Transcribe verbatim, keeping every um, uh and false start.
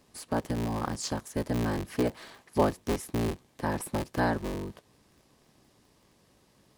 مثبت ما از شخصیت منفی والت دیسنی ترسناکتر بود.